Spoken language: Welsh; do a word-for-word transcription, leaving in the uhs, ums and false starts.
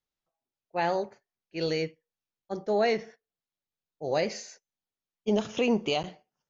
gweld gilydd, ond doedd, oes, un o'ch ffrindiau.